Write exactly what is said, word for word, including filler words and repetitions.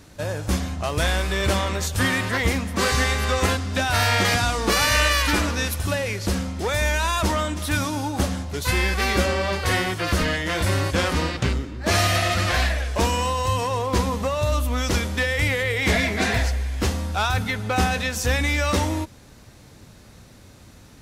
I landed on the street of dreams where dreams go to die. I ran to this place where I run to, the city of angels singing devil blues. Oh, those were the days I'd get by just any old